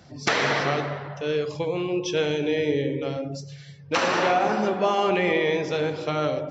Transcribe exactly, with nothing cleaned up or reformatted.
خط خون چنین است نگهبانی ز خط